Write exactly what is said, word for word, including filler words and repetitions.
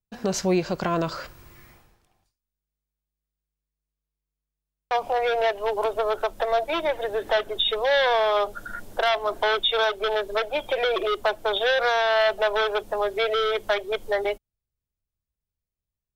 на своїх екранах. Столкновение двух грузовых автомобилей, в результате чего травмы получил один из водителей, и пассажир одного из автомобилей погиб на месте.